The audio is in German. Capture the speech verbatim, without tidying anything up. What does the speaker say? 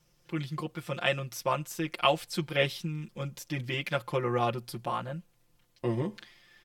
ursprünglichen Gruppe von einundzwanzig aufzubrechen und den Weg nach Colorado zu bahnen. Mhm.